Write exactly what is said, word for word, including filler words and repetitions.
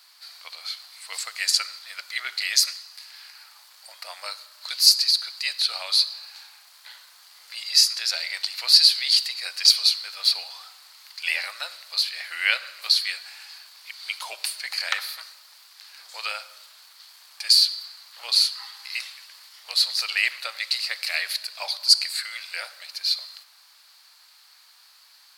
oder vorvorgestern in der Bibel gelesen und da haben wir kurz diskutiert zu Hause, wie ist denn das eigentlich? Was ist wichtiger, das, was wir da so lernen, was wir hören, was wir im Kopf begreifen, oder das, was, was unser Leben dann wirklich ergreift, auch das Gefühl, ja, möchte ich sagen.